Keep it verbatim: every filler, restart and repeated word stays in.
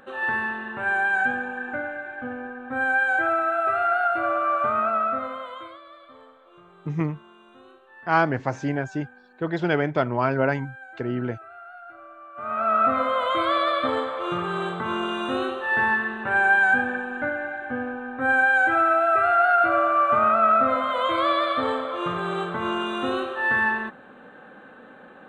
Ujú. Ah, me fascina, sí. Creo que es un evento anual, ¿verdad? Increíble.